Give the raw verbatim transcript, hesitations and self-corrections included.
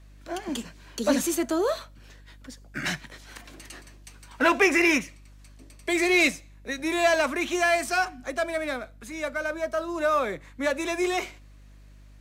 ¿Que, que ya hiciste todo? Pues... ¡Aló, Pixeris! ¡Pixeris! Dile a la frígida esa. Ahí está, mira, mira. Sí, acá la vida está dura, oye. Mira, dile, dile.